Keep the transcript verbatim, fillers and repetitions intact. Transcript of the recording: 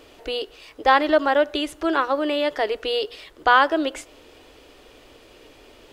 దానిలో మరో tea spoon ఆవు నెయ్యి కలిపి బాగా మిక్స్